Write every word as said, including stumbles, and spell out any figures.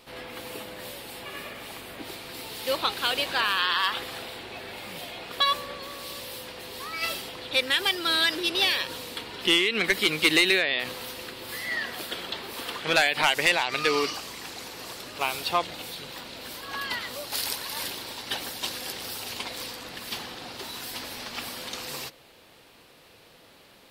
ดูของเขาดีกว่าเห็นไหมมันเมินที่เนี่ยกินมันก็กินกินเรื่อยๆไม่เป็นไรถ่ายไปให้หลานมันดูหลานชอบ